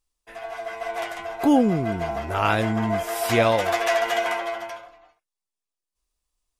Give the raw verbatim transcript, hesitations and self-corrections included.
共难消。